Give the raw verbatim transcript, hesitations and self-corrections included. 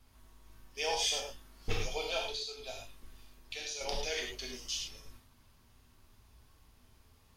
Mais enfin, renard de soldat, quels avantages obtenait-il?